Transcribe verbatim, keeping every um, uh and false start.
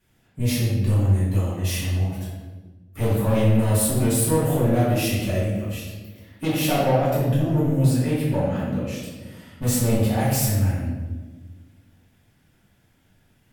میشه دانه دانه شمرد. پلکای ناسور سرخ و لب شکری داشت. یک شباهت دور و مزعج با من داشت، مثل اینکه عکس من